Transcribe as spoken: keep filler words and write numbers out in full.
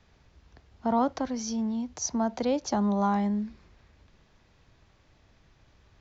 ротор зенит смотреть онлайн